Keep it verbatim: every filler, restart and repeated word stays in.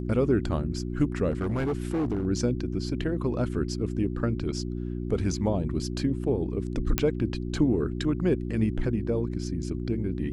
At other times, Hoopdriver might have further resented the satirical efforts of The Apprentice, but his mind was too full of the projected tour to admit any petty delicacies of dignity.